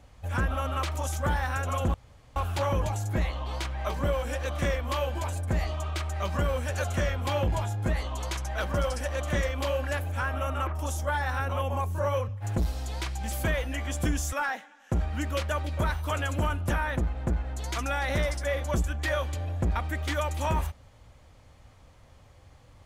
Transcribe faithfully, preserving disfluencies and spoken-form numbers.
Hand on the push right, hand on my throat. A real hitter came home. A real hitter came home. A real hitter came home. Left hand on the push right, hand on my throne. These fake niggas too sly. We go double back on them one time. I'm like, hey babe, what's the deal? I pick you up half